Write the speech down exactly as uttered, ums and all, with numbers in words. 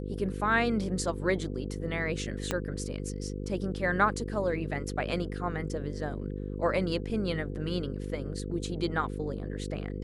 He confined himself rigidly to the narration of circumstances, taking care not to color events by any comment of his own, or any opinion of the meaning of things which he did not fully understand.